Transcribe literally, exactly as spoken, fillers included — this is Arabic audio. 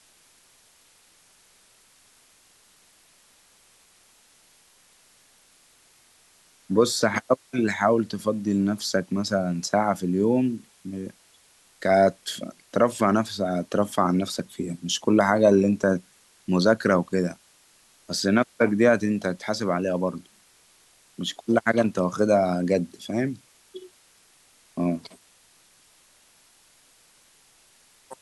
بص، حاول حاول تفضي لنفسك مثلا ساعة في اليوم، كانت ترفع نفسك ترفع عن نفسك فيها. مش كل حاجة اللي انت مذاكرة وكده، بس نفسك ديت انت هتحاسب عليها برضه. مش كل حاجة انت واخدها جد، فاهم؟ اه.